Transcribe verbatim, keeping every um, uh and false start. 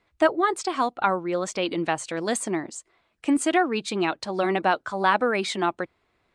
that wants to help our real estate investor listeners. Consider reaching out to learn about collaboration opportunities.